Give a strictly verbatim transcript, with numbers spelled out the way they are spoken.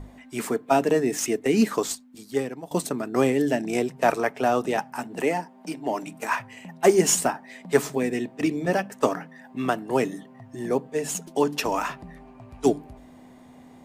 y fue padre de siete hijos: Guillermo, José Manuel, Daniel, Carla, Claudia, Andrea y Mónica. Ahí está, que fue del primer actor, Manuel López Ochoa. Tú,